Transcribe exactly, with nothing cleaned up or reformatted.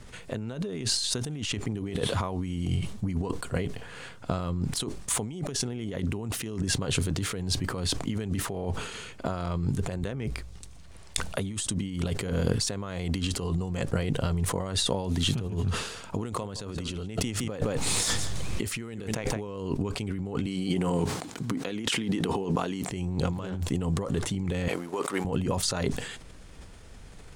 Another is certainly shaping the way that how we we work, right? Um, so for me personally, I don't feel this much of a difference because even before um, the pandemic, I used to be like a semi-digital nomad, right? I mean, for us, all digital. I wouldn't call myself a digital native, but but if you're in the tech world, working remotely, you know, I literally did the whole Bali thing a month. You know, brought the team there. We work remotely offsite.